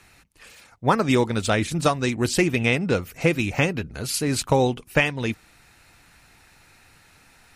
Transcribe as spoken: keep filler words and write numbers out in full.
One of the organisations on the receiving end of heavy-handedness is called Family